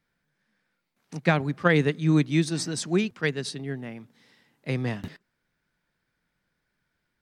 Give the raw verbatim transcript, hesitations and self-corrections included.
God, we pray that you would use us this week. Pray this in your name. Amen.